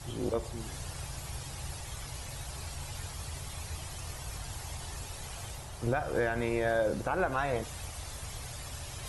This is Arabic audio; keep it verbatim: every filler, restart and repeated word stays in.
Zobaczmy. لا يعني بتعلق معايا.